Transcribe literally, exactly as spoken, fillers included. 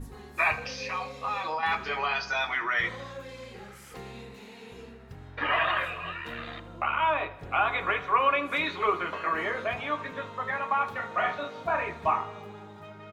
That chump, I laughed him last time we raided. Aye, I'll get rich ruining these losers' careers, and you can just forget about your precious Smitty spot.